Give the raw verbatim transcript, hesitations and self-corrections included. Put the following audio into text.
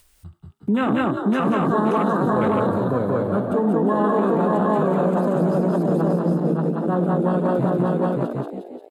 그냥 그냥 그냥 그냥